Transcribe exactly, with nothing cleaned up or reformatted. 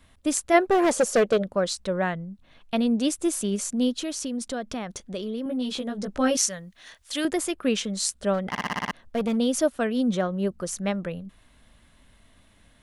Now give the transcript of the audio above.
This temper has a certain course to run, and in this disease, nature seems to attempt the elimination of the poison through the secretions thrown by the nasopharyngeal mucous membrane.